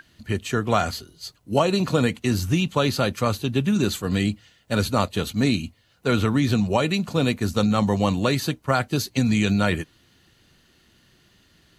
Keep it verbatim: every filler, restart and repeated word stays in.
Pitch your glasses. Whiting Clinic is the place I trusted to do this for me, and it's not just me. There's a reason Whiting Clinic is the number one LASIK practice in the United